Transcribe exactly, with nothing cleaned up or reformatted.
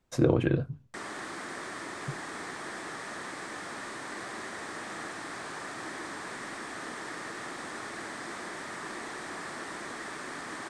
是的，我觉得。